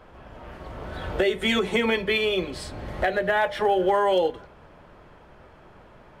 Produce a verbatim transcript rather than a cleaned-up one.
They view human beings and the natural world